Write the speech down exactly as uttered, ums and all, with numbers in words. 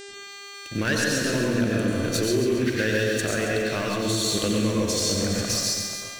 Die meisten davon werden als Person, Geschlecht, Zeit, Kasus oder Numerus angepasst.